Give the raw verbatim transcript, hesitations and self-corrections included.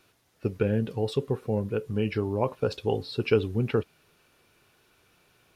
The band also performed at major rock festivals such as Winterfest.